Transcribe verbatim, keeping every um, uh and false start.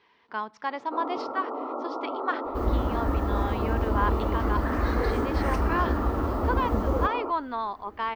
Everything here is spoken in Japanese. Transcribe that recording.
がお疲れ様でした。そして今、金曜日の夜はいかがお過ごしでしょうか。くがつ最後のおかえ